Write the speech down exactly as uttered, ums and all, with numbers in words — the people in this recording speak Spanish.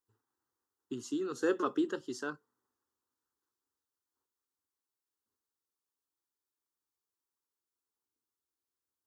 Y sí, no sé, papitas quizás.